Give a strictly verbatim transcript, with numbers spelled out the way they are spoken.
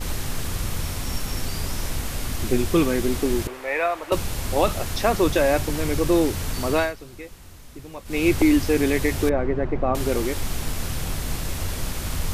बिल्कुल भाई, बिल्कुल बिल्कुल। मेरा मतलब बहुत अच्छा सोचा यार तुमने, मेरे को तो मजा आया सुन के कि तुम अपनी ही फील्ड से रिलेटेड कोई आगे जाके काम करोगे।